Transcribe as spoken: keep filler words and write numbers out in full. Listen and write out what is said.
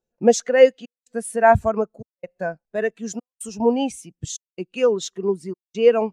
Mas creio que esta será a forma correta para que os nossos munícipes, aqueles que nos elegeram,